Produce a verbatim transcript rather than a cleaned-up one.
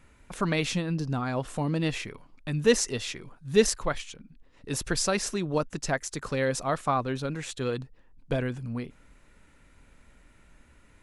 Affirmation and denial form an issue, and this issue, this question, is precisely what the text declares our fathers understood better than we.